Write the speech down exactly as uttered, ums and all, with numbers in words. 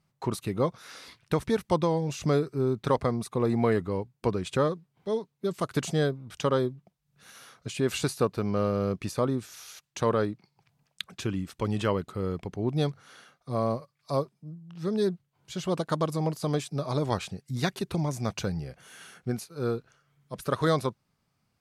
Kurskiego, to wpierw podążmy tropem z kolei mojego podejścia, bo ja faktycznie wczoraj, właściwie wszyscy o tym pisali, wczoraj, czyli w poniedziałek popołudniem, a, a we mnie przyszła taka bardzo mocna myśl, no ale właśnie, jakie to ma znaczenie? Więc abstrahując od